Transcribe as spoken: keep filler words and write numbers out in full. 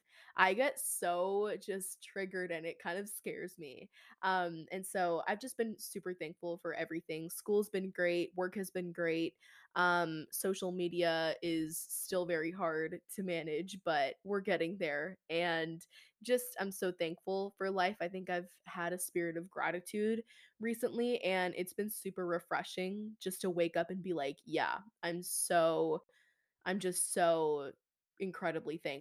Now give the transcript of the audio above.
I get so just triggered and it kind of scares me. Um, and so I've just been super thankful for everything. School's been great. Work has been great. Um, social media is still very hard to manage, but we're getting there. And just, I'm so thankful for life. I think I've had a spirit of gratitude recently, and it's been super refreshing just to wake up and be like, yeah, I'm so, I'm just so incredibly thankful